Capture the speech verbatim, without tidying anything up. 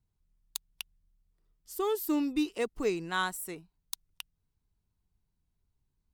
Sunsum bi apuei n'ase.